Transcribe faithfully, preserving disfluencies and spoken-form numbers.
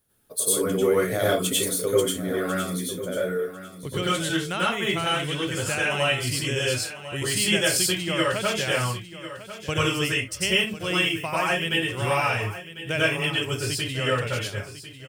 So enjoy having a chance to coach and be around these competitors. Well, Coach, Coach, there's not many times you look at the stat line and you see this, where you see that sixty-yard touchdown, but it was a ten-play, five-minute drive that ended with a sixty-yard touchdown.